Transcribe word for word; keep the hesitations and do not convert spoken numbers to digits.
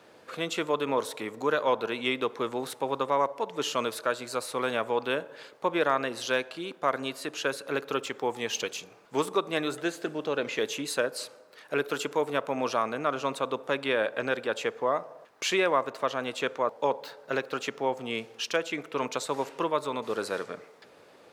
Pchnięcie wody morskiej w górę Odry i jej dopływów spowodowała podwyższony wskaźnik zasolenia wody pobieranej z rzeki Parnicy przez Elektrociepłownię Szczecin. W uzgodnieniu z dystrybutorem sieci S E C Elektrociepłownia Pomorzany, należąca do P G Energia Ciepła, przyjęła wytwarzanie ciepła od Elektrociepłowni Szczecin, którą czasowo wprowadzono do rezerwy.